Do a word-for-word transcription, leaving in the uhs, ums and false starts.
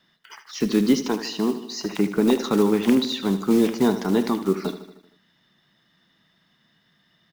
Cette distinction s'est fait connaître à l'origine sur une communauté internet anglophone.